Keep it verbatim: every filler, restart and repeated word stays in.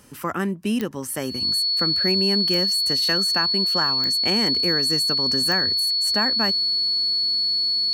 for unbeatable savings, from premium gifts to show-stopping flowers and irresistible desserts. Start by